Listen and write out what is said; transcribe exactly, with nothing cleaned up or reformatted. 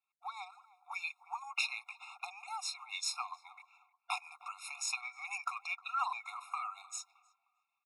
Well, we will check a nursery song, and the professor mingled it longer for us.